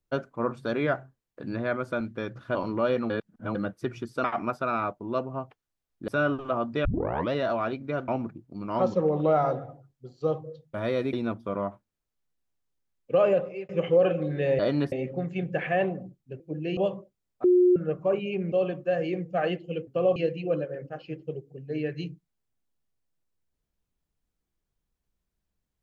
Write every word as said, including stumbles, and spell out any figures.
قرار سريع، ان هي مثلا تدخل اونلاين وما تسيبش السنه مثلا على طلابها. السنه اللي هتضيع عليا او عليك دي عمري ومن عمري. حصل والله يا علي، بالظبط. فهي دي لينا بصراحه. رأيك ايه في حوار ان لان يكون في امتحان للكلية عشان نقيم الطالب ده ينفع يدخل الكلية دي ولا ما ينفعش يدخل الكلية دي؟